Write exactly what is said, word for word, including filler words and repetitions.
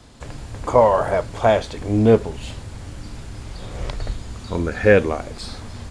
car have plastic nipples on the headlights.